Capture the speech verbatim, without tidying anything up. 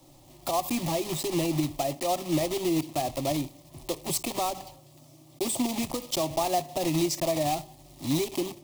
काफ़ी भाई उसे नहीं देख पाए थे और मैं भी नहीं देख पाया था भाई। तो उसके बाद उस मूवी को चौपाल ऐप पर रिलीज़ करा गया, लेकिन